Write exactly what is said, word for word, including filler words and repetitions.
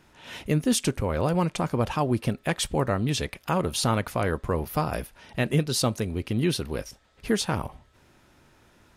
In this tutorial, I want to talk about how we can export our music out of Sonic Fire Pro five and into something we can use it with. Here's how.